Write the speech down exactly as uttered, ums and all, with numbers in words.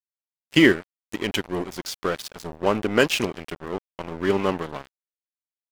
Here, the integral is expressed as a one-dimensional integral on the real number line.